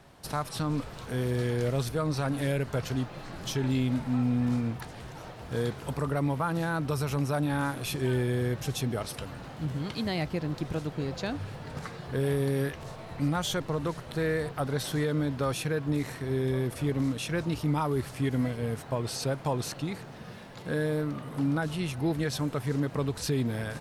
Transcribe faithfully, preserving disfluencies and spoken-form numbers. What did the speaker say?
Dostawcą y, rozwiązań E R P, czyli, czyli y, y, oprogramowania do zarządzania y, przedsiębiorstwem. Mhm. I na jakie rynki produkujecie? Y, nasze produkty adresujemy do średnich y, firm, średnich i małych firm y, w Polsce, polskich. Y, na dziś głównie są to firmy produkcyjne.